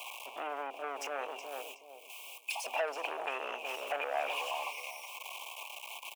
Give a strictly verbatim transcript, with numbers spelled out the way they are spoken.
supposedly be anyway.